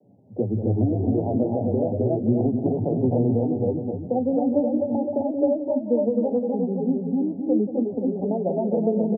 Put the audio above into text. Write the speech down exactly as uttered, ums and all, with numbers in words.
Dans de nombreuses circonstances, de recherche de vie, c'est le centre du canal de la